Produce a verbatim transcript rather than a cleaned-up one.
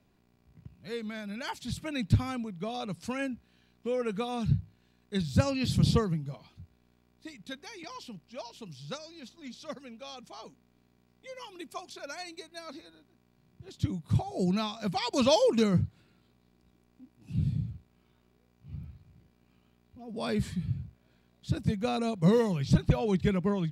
Amen. And after spending time with God, a friend, glory to God, is zealous for serving God. See, today, y'all some, y'all some zealously serving God folk. You know how many folks said, I ain't getting out here. It's too cold. Now, if I was older, my wife, Cynthia got up early. Cynthia always get up early.